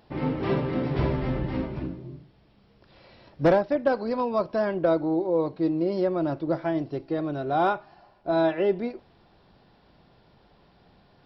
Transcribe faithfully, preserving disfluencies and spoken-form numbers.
برافد داغو يمن وقتها داغو كني يمن تغا حين تكمن لا عيبي